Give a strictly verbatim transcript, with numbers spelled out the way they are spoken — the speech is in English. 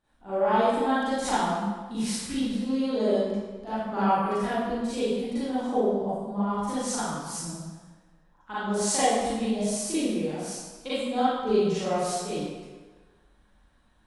Arriving at the town, he speedily learned that Margaret had been taken to the home of Martha Sampson and was said to be in a serious, if not dangerous, state.